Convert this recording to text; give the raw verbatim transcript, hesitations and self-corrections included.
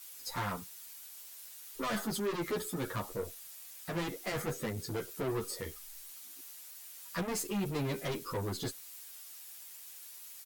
the town. Life was really good for the couple, and they had everything to look forward to. And this evening in April was just